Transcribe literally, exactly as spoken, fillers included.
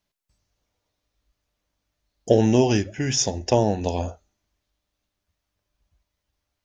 On aurait pu s'entendre.